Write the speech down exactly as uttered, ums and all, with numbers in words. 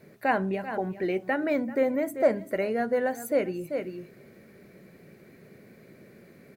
cambia completamente en esta entrega de la serie.